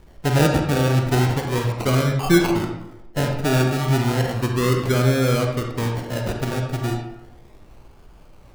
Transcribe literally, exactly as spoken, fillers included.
The next plan was Giant Tissue, expert engineer of the bird Ganea Africa and the Connecticut